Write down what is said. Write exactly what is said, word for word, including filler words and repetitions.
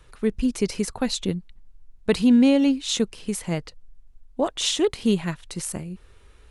repeated his question, but he merely shook his head. What should he have to say?